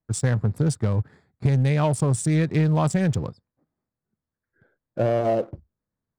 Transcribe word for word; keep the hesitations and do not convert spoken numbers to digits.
San Francisco, can they also see it in Los Angeles? Uh,